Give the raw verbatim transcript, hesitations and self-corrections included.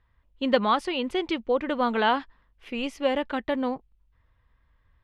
இந்த மாசம் incentive போட்டுடுவாங்களா? Fees வேற கட்டணும்.